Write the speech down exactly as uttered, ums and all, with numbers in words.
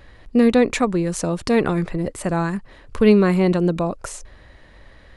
"No, don't trouble yourself, don't open it," said I, putting my hand on the box.